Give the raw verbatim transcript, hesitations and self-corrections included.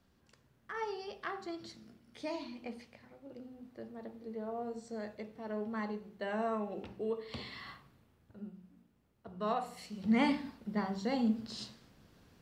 Aí a gente quer é ficar linda, maravilhosa, é para o maridão, o bofe, né, da gente.